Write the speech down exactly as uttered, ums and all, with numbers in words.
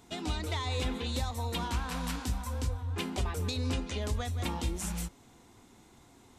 Them a die every hour. Them a build nuclear weapons.